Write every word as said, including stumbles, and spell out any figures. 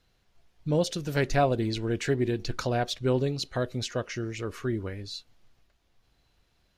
Most of the fatalities were attributed to collapsed buildings, parking structures, or freeways.